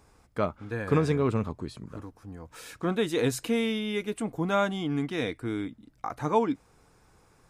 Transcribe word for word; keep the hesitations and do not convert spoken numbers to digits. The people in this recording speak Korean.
네. 그런 생각을 저는 갖고 있습니다. 그렇군요. 그런데 이제 에스케이에게 좀 고난이 있는 게 그 다가올